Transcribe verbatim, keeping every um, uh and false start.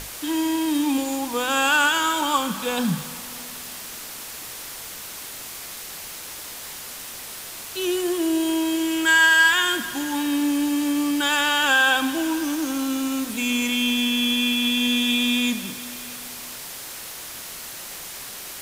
مباركة إنا كنا منذرين